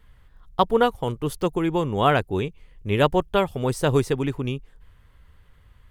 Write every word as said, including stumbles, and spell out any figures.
আপোনাক সন্তুষ্ট কৰিব নোৱাৰাকৈ নিৰাপত্তাৰ সমস্যা হৈছে বুলি শুনি